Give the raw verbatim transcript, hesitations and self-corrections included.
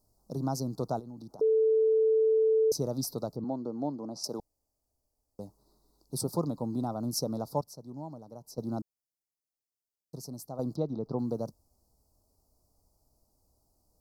rimase in totale nudità. Si era visto da che mondo è mondo un essere umano. Le sue forme combinavano insieme la forza di un uomo e la grazia di una donna. Mentre se ne stava in piedi le trombe d'artiglieria